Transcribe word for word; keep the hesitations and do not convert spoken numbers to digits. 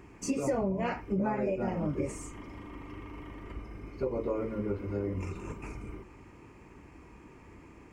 子孫が生まれたのです。一言お祈りを捧げます。